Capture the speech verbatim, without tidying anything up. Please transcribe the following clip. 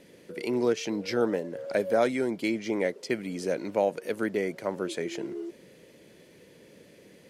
Of English and German, I value engaging activities that involve everyday conversation.